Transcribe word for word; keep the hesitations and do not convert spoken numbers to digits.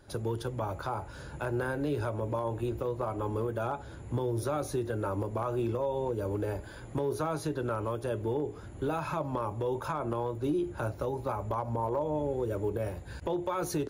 จะโบจะบาค่ะอันนั้นนี่ค่ะมาบางกีตัวตาน้องไม่ได้มงซาเสดนามาบากีโลอย่างวันนี้มงซาเสดนาน้องใจโบละหามาโบค่ะน้องดีหาตัวตาบามาโลอย่างวันนี้ปุ๊บป้าเสด